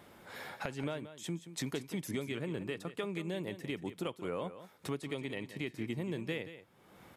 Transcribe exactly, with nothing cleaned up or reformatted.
하지만 지금까지 팀이 두 경기를 했는데 첫 경기는 엔트리에 못 들었고요. 두 번째 경기는 엔트리에 들긴 했는데